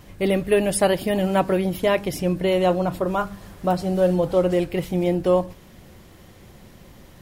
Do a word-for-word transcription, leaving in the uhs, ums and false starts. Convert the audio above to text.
el empleo en nuestra región, en una provincia que siempre de alguna forma va siendo el motor del crecimiento